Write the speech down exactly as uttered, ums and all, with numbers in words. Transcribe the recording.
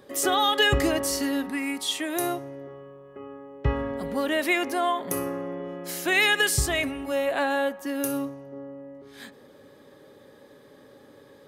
It's all too good to be true. And what if you don't feel the same way I do?